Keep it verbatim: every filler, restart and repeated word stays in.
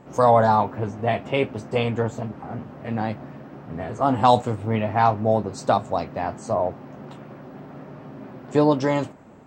throw it out because that tape is dangerous and and I and it's unhealthy for me to have molded stuff like that. So fuel drains